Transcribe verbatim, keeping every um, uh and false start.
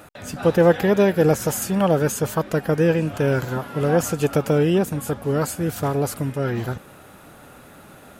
Si poteva credere che l'assassino l'avesse fatta cadere in terra o l'avesse gettata via senza curarsi di farla scomparire.